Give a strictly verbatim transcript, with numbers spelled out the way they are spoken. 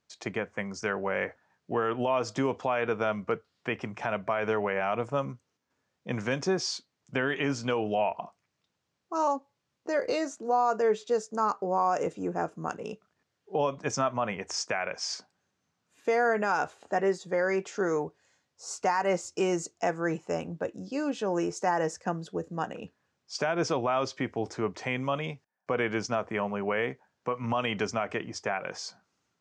to get things their way, where laws do apply to them, but they can kind of buy their way out of them. In Ventus, there is no law. Well, there is law, there's just not law if you have money. Well, it's not money, it's status. Fair enough. That is very true. Status is everything, but usually status comes with money. Status allows people to obtain money, but it is not the only way. But money does not get you status.